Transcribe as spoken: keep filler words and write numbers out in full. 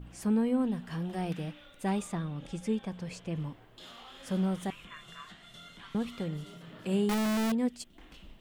そのような考えで財産を築いたとしても、その財産がその人に永遠の命を